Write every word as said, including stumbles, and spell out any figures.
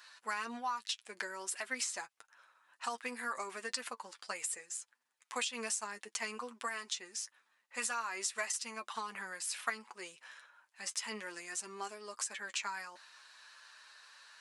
Ram watched the girl's every step, helping her over the difficult places, pushing aside the tangled branches, his eyes resting upon her as frankly, as tenderly as a mother looks at her child.